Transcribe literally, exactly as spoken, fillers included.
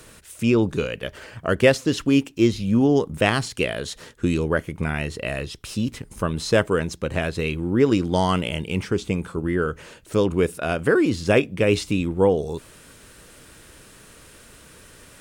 feel good. Our guest this week is Yul Vasquez, who you'll recognize as Pete from Severance, but has a really long and interesting career filled with uh, very zeitgeisty roles.